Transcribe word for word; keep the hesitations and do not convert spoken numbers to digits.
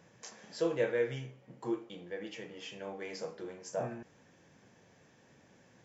so they are very good in very traditional ways of doing stuff